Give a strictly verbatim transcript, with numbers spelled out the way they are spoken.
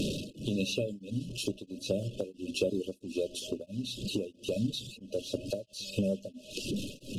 Inicialment s'utilitzà per allotjar-hi refugiats sobans i haitians interceptats en alta mar.